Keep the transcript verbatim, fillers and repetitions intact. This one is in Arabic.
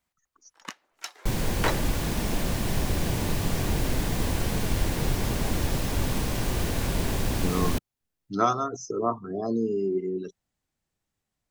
آه. لا لا الصراحة يعني.